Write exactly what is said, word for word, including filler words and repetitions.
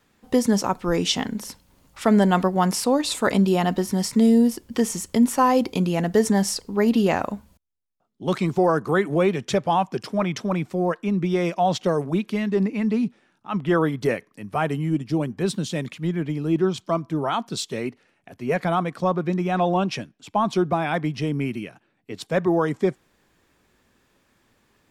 business operations. From the number one source for Indiana business news, this is Inside Indiana Business Radio. Looking for a great way to tip off the twenty twenty-four N B A All-Star Weekend in Indy? I'm Gary Dick, inviting you to join business and community leaders from throughout the state at the Economic Club of Indiana Luncheon, sponsored by I B J Media. It's February fifth.